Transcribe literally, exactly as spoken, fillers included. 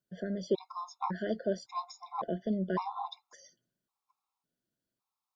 pharmaceuticals are high-cost drugs that are often biologics.